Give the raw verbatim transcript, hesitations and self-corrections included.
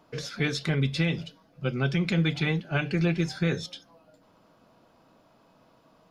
Its face can be changed, but nothing can be changed until it is faced.